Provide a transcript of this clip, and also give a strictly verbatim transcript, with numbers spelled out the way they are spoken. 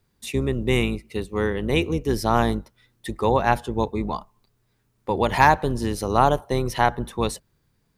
human beings because we're innately designed to go after what we want. But what happens is a lot of things happen to us